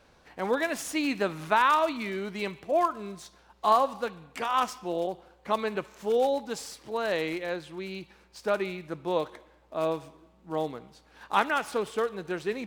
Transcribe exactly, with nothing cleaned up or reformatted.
And we're going to see the value, the importance of the gospel come into full display as we study the book of Romans. I'm not so certain that there's any